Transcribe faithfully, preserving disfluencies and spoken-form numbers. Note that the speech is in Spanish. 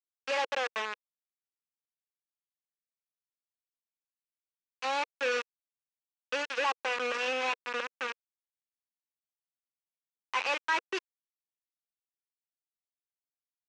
El